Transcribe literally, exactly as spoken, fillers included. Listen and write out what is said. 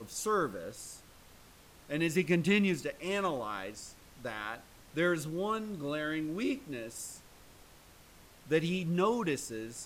of service, and as he continues to analyze that, there's one glaring weakness that he notices